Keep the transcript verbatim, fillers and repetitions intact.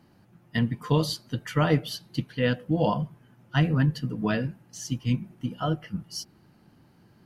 And because the tribes declared war, I went to the well seeking the alchemist.